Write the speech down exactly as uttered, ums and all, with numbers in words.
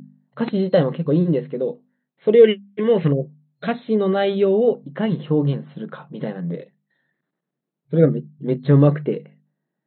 歌詞自体も結構いいんですけど、それよりもその歌詞の内容をいかに表現するかみたいなんで、それがめめっちゃうまくて、